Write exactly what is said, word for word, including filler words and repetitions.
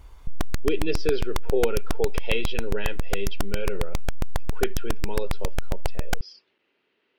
Witnesses report a Caucasian rampage murderer equipped with Molotov cocktails.